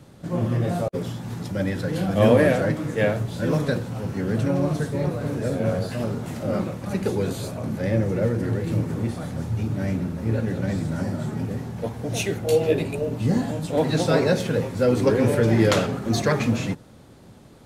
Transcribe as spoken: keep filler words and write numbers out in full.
As many as I can. Oh yeah, ones, right? Yeah. I looked at what the original ones are going. Yeah. I, saw, um, I think it was Van or whatever the original release was like eight ninety, eight hundred ninety nine on eBay. Oh, you're kidding? Yeah. I just saw it yesterday because I was looking for the uh, instruction sheet.